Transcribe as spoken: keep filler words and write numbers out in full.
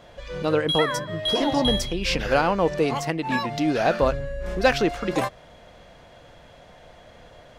another implement implementation of it. I don't know if they intended you to do that, but it was actually a pretty good